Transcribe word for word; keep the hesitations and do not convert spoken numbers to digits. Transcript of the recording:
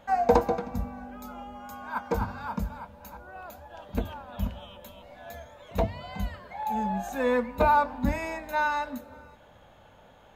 Sebab binan